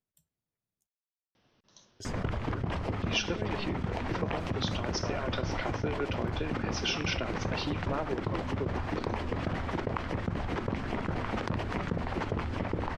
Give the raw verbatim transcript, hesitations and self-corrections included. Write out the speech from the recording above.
Die schriftliche Überlieferung des Staatstheaters Kassel wird heute im Hessischen Staatsarchiv Marburg aufbewahrt.